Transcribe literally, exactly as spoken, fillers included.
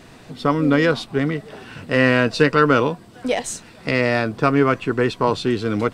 Some of them, no, yes, Jamie. And Saint Clair Middle. Yes. And tell me about your baseball season and what